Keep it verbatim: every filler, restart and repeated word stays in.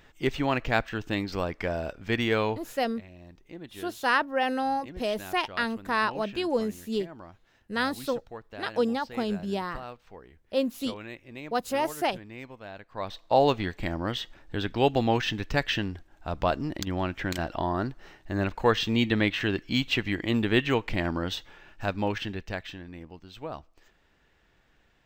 If you want to capture things like uh, video and images, so sabrano pese anka wadi wonsie nanso na onya kwan bia enti what should I say to enable that across all of your cameras, there's a global motion detection uh, button, and you want to turn that on. And then of course you need to make sure that each of your individual cameras have motion detection enabled as well.